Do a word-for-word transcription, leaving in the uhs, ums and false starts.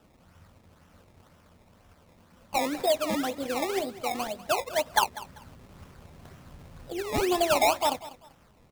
അതിനുശേഷം നമ്മൾക്ക് ഇതിനെ നീക്കാനായിട്ട് വെക്കാം. ഇനി നമ്മളിവിടെ കുറച്ച്